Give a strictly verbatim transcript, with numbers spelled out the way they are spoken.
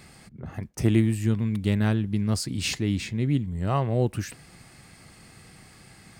hani televizyonun genel bir nasıl işleyişini bilmiyor ama o tuş